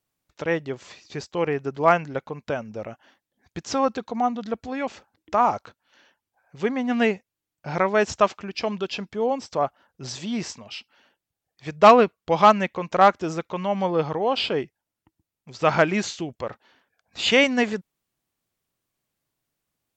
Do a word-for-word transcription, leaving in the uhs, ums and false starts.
трейдів в історії дедлайн для контендера. Підсилити команду для плей-офф? Так. Виміняний гравець став ключом до чемпіонства? Звісно ж. Віддали поганий контракт і зекономили грошей? Взагалі супер. Ще й не від...